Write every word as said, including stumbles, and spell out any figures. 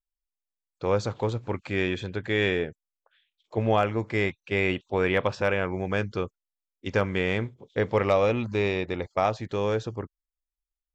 Todas esas cosas porque yo siento que como algo que, que podría pasar en algún momento. Y también eh, por el lado del, de- del espacio y todo eso,